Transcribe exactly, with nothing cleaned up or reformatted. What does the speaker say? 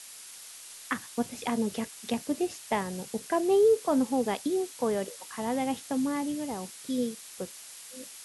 あ、私、あの、逆、逆でした。あの、オカメインコの方がインコよりも体が一回りぐらい大きいくって。